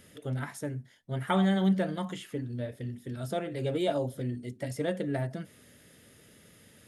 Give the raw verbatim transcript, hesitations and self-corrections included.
تكون احسن، ونحاول انا وانت نناقش في ال في ال في الاثار الايجابيه او في التاثيرات اللي هتنفع